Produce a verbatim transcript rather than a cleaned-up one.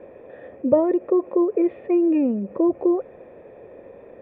Body cuckoo is singing. Cuckoo